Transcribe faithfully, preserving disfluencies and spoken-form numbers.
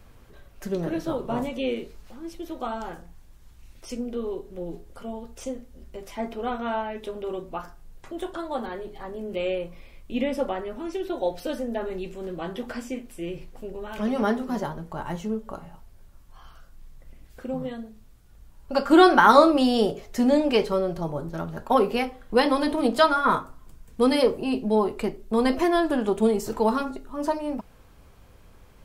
들으면. 그래서 어. 만약에 황심소가 지금도 뭐 그렇지 잘 돌아갈 정도로 막 풍족한 건 아니, 아닌데 이래서 만약 황심소가 없어진다면 이분은 만족하실지 궁금하네요. 아니요, 만족하지 않을 거예요. 아쉬울 거예요. 그러면 그러니까 그런 마음이 드는 게 저는 더 먼저라고 생각해요. 어, 이게 왜 너네 돈 있잖아. 너네 이 뭐 이렇게 너네 패널들도 돈 있을 거고 황, 황상민